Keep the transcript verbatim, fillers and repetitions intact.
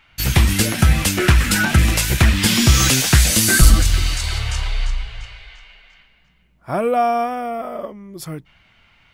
알람 설정.